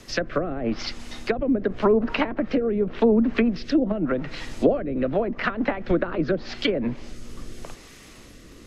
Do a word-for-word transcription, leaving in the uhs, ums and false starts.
Surprise. Government-approved cafeteria food feeds two hundred. Warning, avoid contact with eyes or skin.